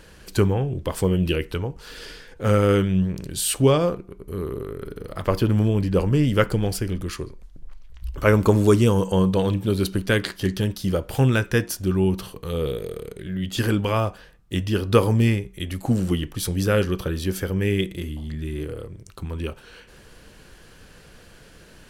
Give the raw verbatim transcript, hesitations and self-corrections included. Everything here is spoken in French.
directement, ou parfois même directement, euh, soit, euh, à partir du moment où il dormait, il va commencer quelque chose. Par exemple, quand vous voyez en, en, dans, en hypnose de spectacle quelqu'un qui va prendre la tête de l'autre, euh, lui tirer le bras et dire « dormez », et du coup vous voyez plus son visage, l'autre a les yeux fermés et il est, euh, comment dire,